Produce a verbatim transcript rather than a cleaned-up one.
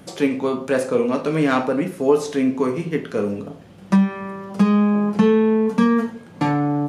String को press करूंगा तो मैं यहाँ पर भी फोर्थ स्ट्रिंग को ही हिट करूंगा।